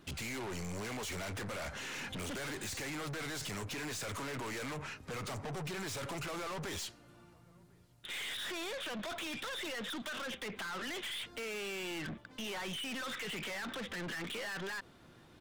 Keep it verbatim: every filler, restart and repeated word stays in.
positivo y muy emocionante para los verdes. Es que hay unos verdes que no quieren estar con el gobierno, pero tampoco quieren estar con Claudia López. Sí, son poquitos y es súper respetable, eh, y ahí sí los que se quedan pues tendrán que dar la